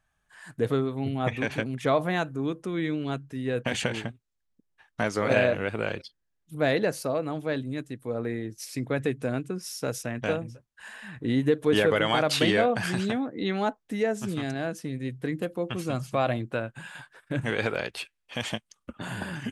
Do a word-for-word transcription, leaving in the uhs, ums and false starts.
Daí foi um adulto, um jovem adulto e uma tia, tipo, Mas é é, verdade. velha só, não velhinha, tipo, ali cinquenta e tantos, sessenta. É. E depois E foi agora pra é um uma cara bem tia. novinho e uma tiazinha, né? Assim, de trinta e poucos anos, quarenta. É verdade.